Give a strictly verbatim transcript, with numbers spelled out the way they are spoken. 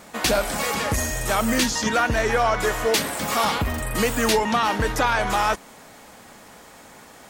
Yami shila na yo defo ha me di wo ma me time